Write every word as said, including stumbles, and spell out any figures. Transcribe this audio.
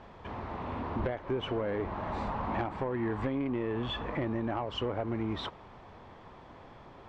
back this way, how far your vein is, and then also how many